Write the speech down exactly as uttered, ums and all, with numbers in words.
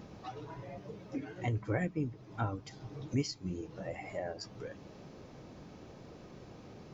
and grabbing out Miss Me by a hair's breadth.